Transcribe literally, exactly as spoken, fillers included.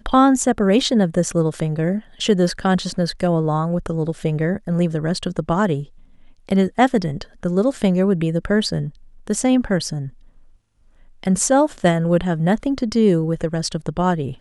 Upon separation of this little finger, should this consciousness go along with the little finger and leave the rest of the body, it is evident the little finger would be the person, the same person, and self then would have nothing to do with the rest of the body.